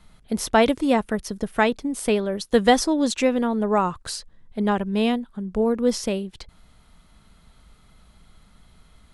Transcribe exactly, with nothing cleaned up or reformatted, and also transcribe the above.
In spite of the efforts of the frightened sailors, the vessel was driven on the rocks, and not a man on board was saved.